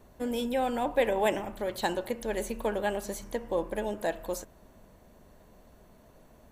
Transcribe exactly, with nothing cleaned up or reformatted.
un niño o no, pero bueno, aprovechando que tú eres psicóloga, no sé si te puedo preguntar cosas.